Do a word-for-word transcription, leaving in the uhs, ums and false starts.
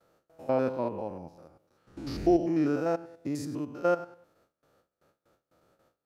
institutda